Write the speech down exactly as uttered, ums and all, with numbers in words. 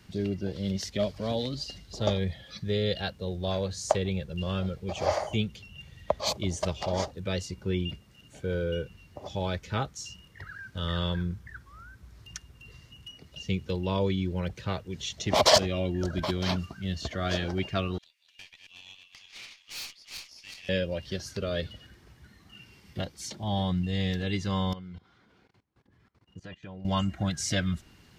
do with the anti-scalp rollers. So they're at the lowest setting at the moment, which I think is the high, basically for high cuts. Um, I think the lower you want to cut, which typically I will be doing in Australia, we cut it a lot. Yeah, like yesterday. That's on there. That is on. It's actually on one point seven.